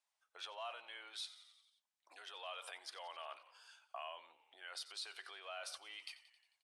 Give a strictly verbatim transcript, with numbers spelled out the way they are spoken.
There's a lot of news. There's a lot of things going on. Um, you know, specifically last week,